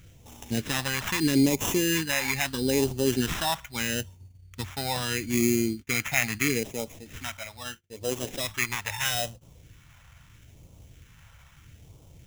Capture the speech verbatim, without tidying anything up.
That's all there is to it. And then make sure that you have the latest version of software before you go trying to do this, or else it's not going to work. The version of software you need to have